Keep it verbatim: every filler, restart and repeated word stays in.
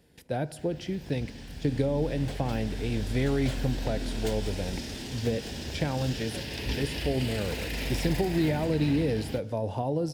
If that's what you think, to go and find a very complex world event that challenges this whole narrative. The simple reality is that Valhalla's